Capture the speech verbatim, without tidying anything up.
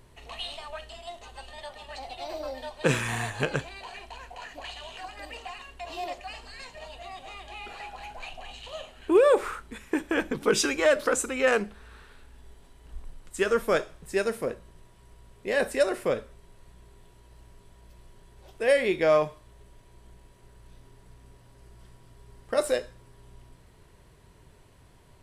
Woo! Push it again. Press it again. It's the other foot. It's the other foot. Yeah, it's the other foot. There you go. Press it.